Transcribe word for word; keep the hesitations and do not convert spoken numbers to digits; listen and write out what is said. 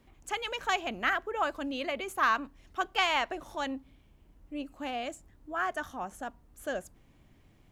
ฉันยังไม่เคยเห็นหน้าผู้โดยคนนี้เลยด้วยซ้ำเพราะแกเป็นคนรีเควสต์ว่าจะขอเสิร์ช